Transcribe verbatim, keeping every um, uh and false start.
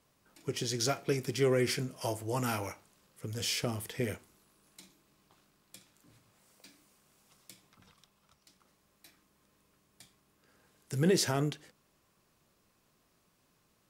which is exactly the duration of one hour from this shaft here. The minute hand